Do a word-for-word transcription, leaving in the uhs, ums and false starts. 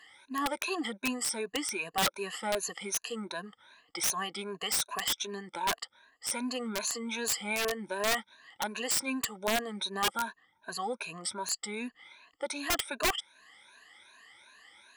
Now the king had been so busy about the affairs of his kingdom, deciding this question and that, sending messengers here and there, and listening to one and another, as all kings must do, that he had forgotten